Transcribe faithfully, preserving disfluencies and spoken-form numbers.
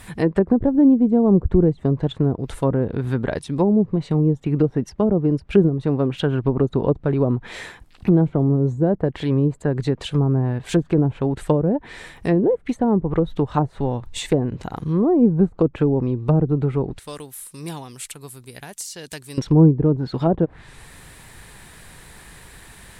Tak naprawdę nie wiedziałam, które świąteczne utwory wybrać, bo umówmy się, jest ich dosyć sporo, więc przyznam się wam szczerze, że po prostu odpaliłam naszą zetę, czyli miejsce, gdzie trzymamy wszystkie nasze utwory. No i wpisałam po prostu hasło święta. No i wyskoczyło mi bardzo dużo utworów. Miałam z czego wybierać. Tak więc, moi drodzy słuchacze,